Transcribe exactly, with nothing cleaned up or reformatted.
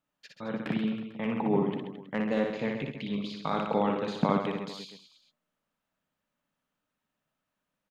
are green and gold, and the athletic teams are called the Spartans.